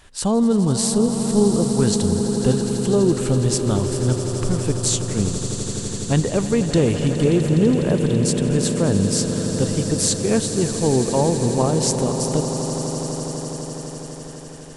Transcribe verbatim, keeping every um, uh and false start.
Solomon was so full of wisdom that it flowed from his mouth in a perfect stream, and every day he gave new evidence to his friends that he could scarcely hold all the wise thoughts that